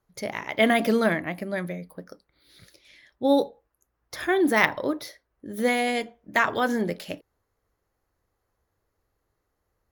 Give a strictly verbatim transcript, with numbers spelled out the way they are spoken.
to add. And I can learn. I can learn very quickly. Well, turns out that that wasn't the case.